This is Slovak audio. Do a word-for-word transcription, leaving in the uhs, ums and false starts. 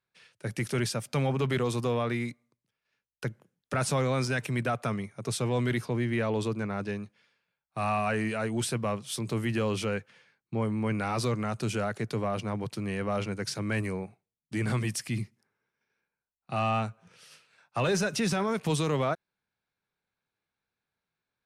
tak tí, ktorí sa v tom období rozhodovali, tak pracovali len s nejakými datami a to sa veľmi rýchlo vyvíjalo zo dňa na deň. A aj, aj u seba som to videl, že môj, môj názor na to, že aké je to vážne alebo to nie je vážne, tak sa menil dynamicky. A, ale je tiež zaujímavé pozorovať,